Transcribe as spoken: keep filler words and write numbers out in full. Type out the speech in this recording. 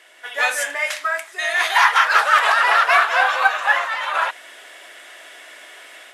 Does it make much sense?